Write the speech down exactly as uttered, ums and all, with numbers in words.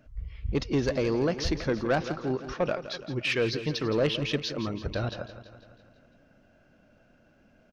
It is a lexicographical product which shows interrelationships among the data.